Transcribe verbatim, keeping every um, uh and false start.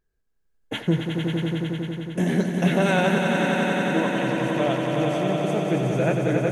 No, es que está, está, me puse a pensar, ¿verdad?